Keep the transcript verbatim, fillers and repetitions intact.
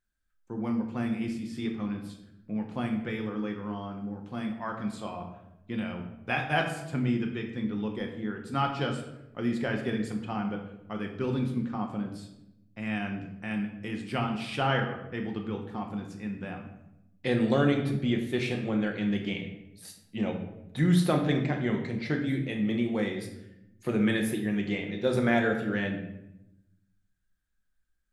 for when we're playing A C C opponents, when we're playing Baylor later on, when we're playing Arkansas. You know, that that's to me the big thing to look at here. It's not just are these guys getting some time, but are they building some confidence, and and is Jon Scheyer able to build confidence in them? And learning to be efficient when they're in the game. You know, do something, you know, contribute in many ways for the minutes that you're in the game. It doesn't matter if you're in